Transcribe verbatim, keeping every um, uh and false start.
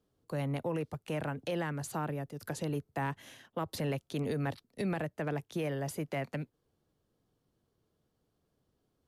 ne Olipa kerran elämäsarjat, jotka selittää lapsellekin ymmär- ymmärrettävällä kielellä sitä, että